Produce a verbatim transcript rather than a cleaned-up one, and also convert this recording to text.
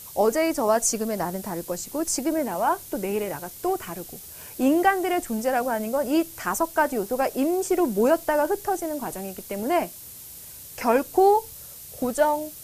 어제의 저와 지금의 나는 다를 것이고 지금의 나와 또 내일의 나가 또 다르고 인간들의 존재라고 하는 건 이 다섯 가지 요소가 임시로 모였다가 흩어지는 과정이기 때문에 결코 고정